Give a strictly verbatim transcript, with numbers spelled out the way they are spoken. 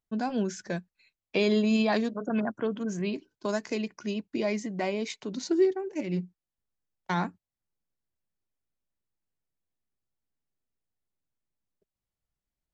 da música. Ele ajudou também a produzir todo aquele clipe, as ideias, tudo surgiram dele, tá?